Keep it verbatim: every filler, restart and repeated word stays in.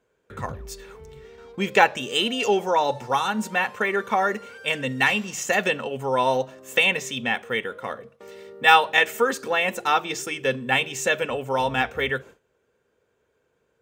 cards. We've got the eighty overall bronze Matt Prater card and the ninety-seven overall fantasy Matt Prater card. Now, at first glance, obviously the ninety-seven overall Matt Prater